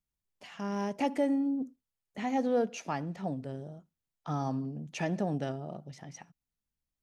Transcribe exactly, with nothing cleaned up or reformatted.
它它跟它叫做传统的，嗯，传统的，我想想，